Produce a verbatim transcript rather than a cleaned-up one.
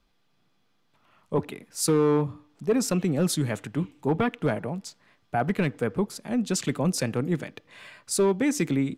Okay, so there is something else you have to do. Go back to add-ons, Pabbly Connect webhooks, and just click on send on event. So basically